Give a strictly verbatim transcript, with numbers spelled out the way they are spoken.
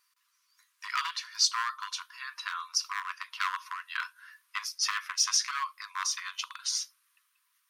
The other two historical Japan towns are within California, in San Francisco and Los Angeles.